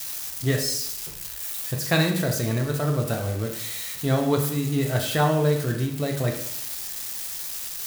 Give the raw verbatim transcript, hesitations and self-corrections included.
Yes, it's kind of interesting. I never thought about it that way, but you know, with the, a shallow lake or deep lake, like